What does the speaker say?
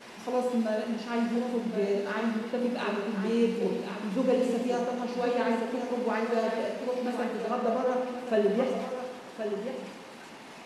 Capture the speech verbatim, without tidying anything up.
خلاص مش عايز يخرج، عايز يكتفي بقعدة البيت، الزوجة لسه فيها طاقة شوية عايزة تخرج وعايزة تروح مثلا تتغدى بره، فاللي بيحصل فاللي بيحصل